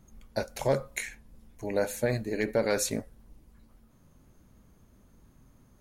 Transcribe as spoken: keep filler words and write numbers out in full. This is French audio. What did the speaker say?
à Truk pour la fin des réparations.